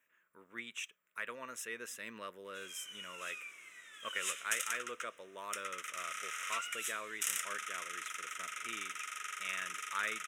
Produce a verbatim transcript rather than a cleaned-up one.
reached, I don't want to say the same level as, you know, like, okay, look, I, I look up a lot of uh, both cosplay galleries and art galleries for the front page, and I